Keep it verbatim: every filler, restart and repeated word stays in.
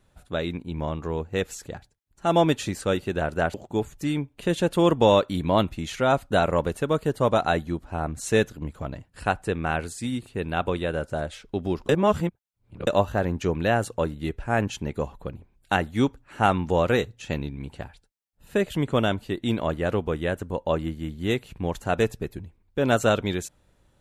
و این ایمان رو حفظ کرد. تمام چیزهایی که در درس گفتیم که چطور با ایمان پیش رفت در رابطه با کتاب ایوب هم صدق میکنه. خط مرزی که نباید ازش عبور کنیم. ما به آخرین جمله از آیه پنج نگاه کنیم. ایوب همواره چنین میکرد. فکر میکنم که این آیه رو باید با آیه یک مرتبط بدونیم. به نظر میرسه